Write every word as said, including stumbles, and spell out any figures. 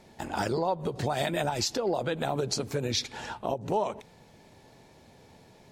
And I love the plan, and I still love it now that it's a finished uh, book.